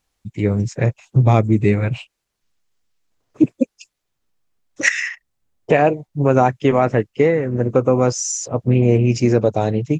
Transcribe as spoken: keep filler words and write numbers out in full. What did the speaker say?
उनसे भाभी देवर। खैर, मजाक की बात हटके मेरे को तो बस अपनी यही चीजें बतानी थी